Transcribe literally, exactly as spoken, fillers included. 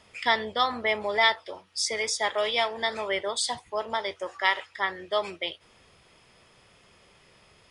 Candombe mulato se desarrolla una novedosa forma de tocar candombe.